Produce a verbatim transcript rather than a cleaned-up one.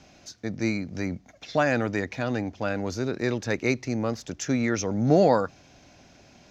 The, the plan or the accounting plan was that it'll take eighteen months to two years or more